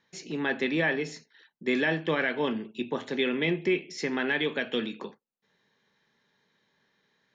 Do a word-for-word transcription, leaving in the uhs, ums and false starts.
y materiales del Alto Aragón y posteriormente semanario católico.